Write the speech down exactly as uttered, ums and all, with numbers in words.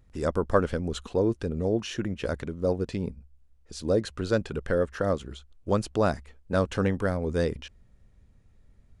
The upper part of him was clothed in an old shooting jacket of velveteen. His legs presented a pair of trousers, once black, now turning brown with age.